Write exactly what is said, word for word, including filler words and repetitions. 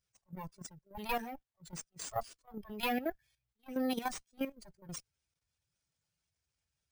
बाकी सब बोल लिया है। और जिसकी फर्स्ट बन लिया है ना, ये हमने यहाँ की है जो थोड़ी सी